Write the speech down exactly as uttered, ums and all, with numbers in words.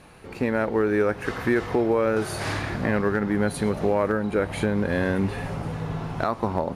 Came out where the electric vehicle was, and we're going to be messing with water injection and alcohol.